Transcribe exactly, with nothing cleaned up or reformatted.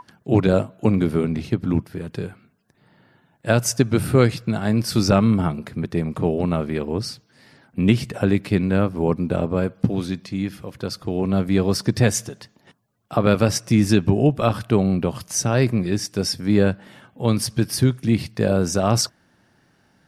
oder ungewöhnliche Blutwerte. Ärzte befürchten einen Zusammenhang mit dem Coronavirus. Nicht alle Kinder wurden dabei positiv auf das Coronavirus getestet. Aber was diese Beobachtungen doch zeigen, ist, dass wir uns bezüglich der SARS